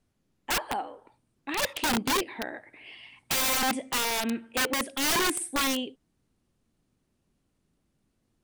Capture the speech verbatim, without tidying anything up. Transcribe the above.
oh, I can beat her. And um, it was honestly